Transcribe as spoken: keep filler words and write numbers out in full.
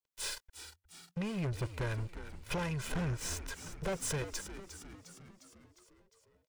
Millions of them flying fast. That's it.